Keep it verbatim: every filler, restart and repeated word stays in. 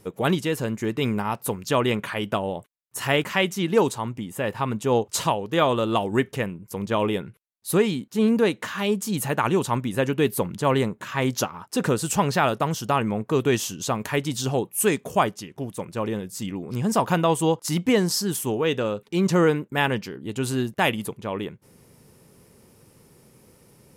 管理阶层决定拿总教练开刀哦。才开季六场比赛，他们就炒掉了老 Ripken 总教练，所以精英队开季才打六场比赛就对总教练开闸，这可是创下了当时大联盟各队史上开季之后最快解雇总教练的记录。你很少看到说，即便是所谓的 interim manager， 也就是代理总教练，